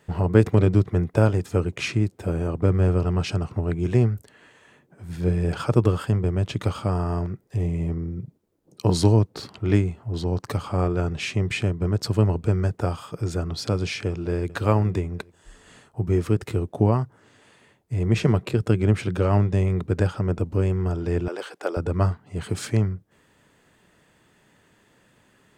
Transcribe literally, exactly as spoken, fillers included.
הרבה התמודדות מנטלית ורגשית, הרבה מעבר למה שאנחנו רגילים, ואחת הדרכים באמת שככה עוזרות לי, עוזרות ככה לאנשים שבאמת סוברים הרבה מתח, זה הנושא הזה של גראונדינג, ובעברית קרקוע. מי שמכיר תרגילים של גראונדינג, בדרך כלל מדברים על ללכת על אדמה, יחפים.